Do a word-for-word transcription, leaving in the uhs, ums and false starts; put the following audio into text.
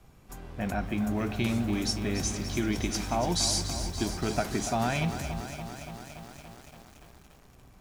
And I've been working with the securities house to product design